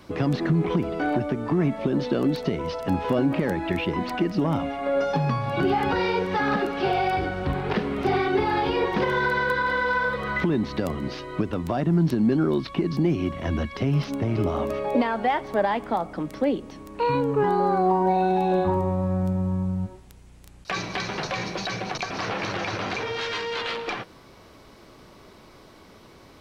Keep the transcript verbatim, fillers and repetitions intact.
Comes complete with the great Flintstones taste and fun character shapes kids love. We are Flintstones kids, ten million strong. Flintstones, with the vitamins and minerals kids need and the taste they love. Now that's what I call complete. And growing.